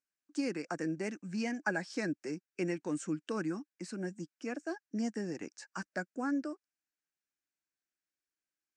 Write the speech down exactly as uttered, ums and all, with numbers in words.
quiere atender bien a la gente en el consultorio, eso no es de izquierda ni es de derecha. ¿Hasta cuándo